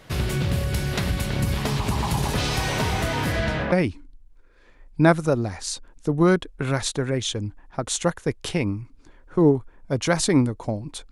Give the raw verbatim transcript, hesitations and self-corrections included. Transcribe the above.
A. Nevertheless, the word restoration had struck the king, who, addressing the court,